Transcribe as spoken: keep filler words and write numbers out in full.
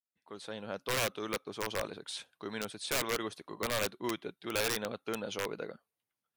sain ühe toreda üllatuse osaliseks, kui minu sotsiaalvõrgustiku kanaleid ujutati üle erinevate õnnesoovidega.